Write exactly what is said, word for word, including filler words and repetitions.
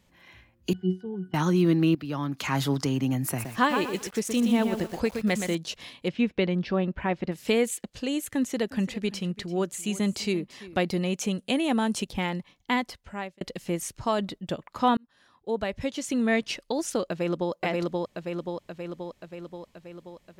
If you saw value in me beyond casual dating and sex. Hi, it's Christine here with a quick message. If you've been enjoying Private Affairs, please consider contributing towards season two by donating any amount you can at private affairs pod dot com or by purchasing merch, also available, available, available, available, available, available, available.